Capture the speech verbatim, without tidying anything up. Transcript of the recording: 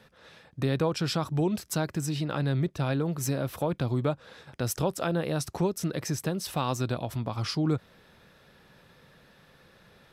Der Deutsche Schachbund zeigte sich in einer Mitteilung sehr erfreut darüber, dass trotz einer erst kurzen Existenzphase der Offenbacher Schule